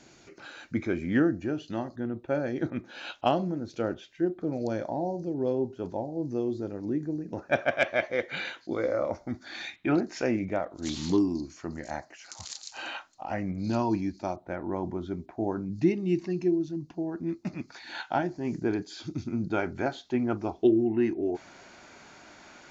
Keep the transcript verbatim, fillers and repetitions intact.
because you're just not going to pay. I'm going to start stripping away all the robes of all of those that are legally. Well, you know, let's say you got removed from your actual. I know you thought that robe was important. Didn't you think it was important? I think that it's divesting of the holy order.